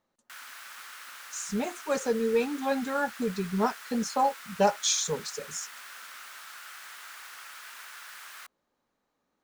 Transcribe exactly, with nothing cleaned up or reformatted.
Smith was a New Englander who did not consult Dutch sources.